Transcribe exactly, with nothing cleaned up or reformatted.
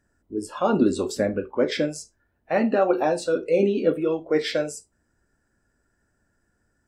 with hundreds of sample questions, and I will answer any of your questions.